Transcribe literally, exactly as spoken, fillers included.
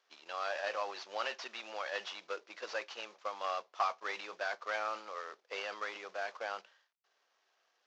You know, I, I'd always wanted to be more edgy, but because I came from a pop radio background or A M radio background,